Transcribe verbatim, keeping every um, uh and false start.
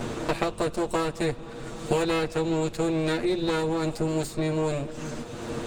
حق تقاته ولا تموتن إلا وأنتم مسلمون.